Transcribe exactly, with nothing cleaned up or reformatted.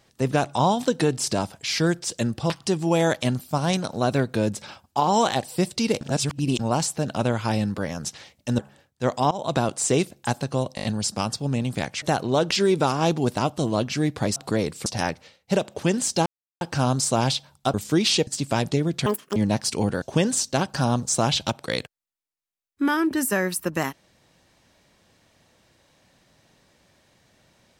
They've got all the good stuff, shirts and activewear and fine leather goods, all at fifty to that's less than other high-end brands. And they're all about safe, ethical, and responsible manufacturing. That luxury vibe without the luxury price grade for tag. Hit up quince.com slash up for free ship sixty-five day return on your next order. Quince.com slash upgrade. Mom deserves the best.